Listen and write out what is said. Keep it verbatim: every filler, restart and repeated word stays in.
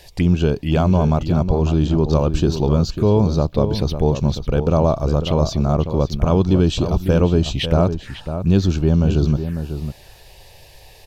tým, že Jano a Martina položili život za lepšie Slovensko, za to, aby sa spoločnosť prebrala a začala si nárokovať spravodlivejší a férovejší štát, dnes už vieme, že sme